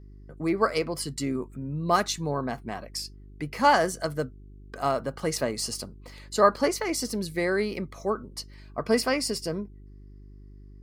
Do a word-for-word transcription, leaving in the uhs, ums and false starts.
we were able to do much more mathematics because of the uh, the place value system. So our place value system is very important. Our place value system